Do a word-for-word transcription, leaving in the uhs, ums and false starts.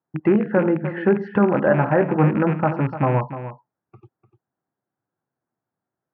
D-förmigen Geschützturm und einer halbrunden Umfassungsmauer.